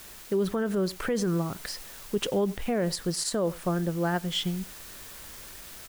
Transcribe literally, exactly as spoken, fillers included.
It was one of those prison locks which old Paris was so fond of lavishing.